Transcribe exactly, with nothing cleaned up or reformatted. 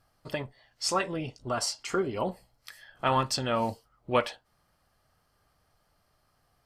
Something slightly less trivial. I want to know what